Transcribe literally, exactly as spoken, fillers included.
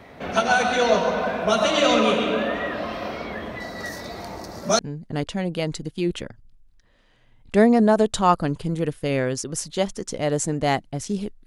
And I turn again to the future. During another talk on kindred affairs, it was suggested to Edison that as he